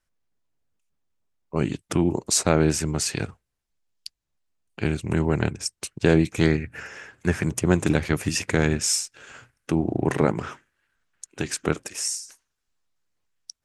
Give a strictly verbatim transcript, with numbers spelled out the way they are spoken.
Oye, tú sabes demasiado. Eres muy buena en esto. Ya vi que definitivamente la geofísica es tu rama de expertise.